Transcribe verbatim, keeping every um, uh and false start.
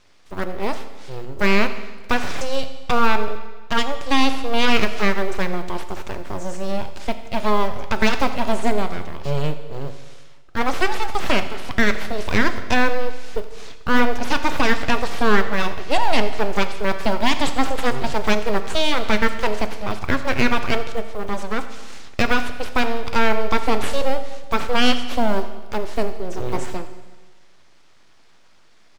worden ist, war, dass sie ähm, eigentlich mehr Erfahrung sammelt als das Ganze. Also sie ihre, erweitert ihre Sinne dadurch. Mhm. Und das finde ich interessant, das äh, finde ich auch. Ähm, und ich habe das ja auch eigentlich vor meinem Beginn empfunden, sag ich mal, theoretisch, wissenschaftlich und denken, okay, und darauf kann ich jetzt vielleicht auch eine Arbeit anknüpfen oder sowas. Aber ich habe mich dann ähm, dafür entschieden, das nachzuempfinden so ein bisschen.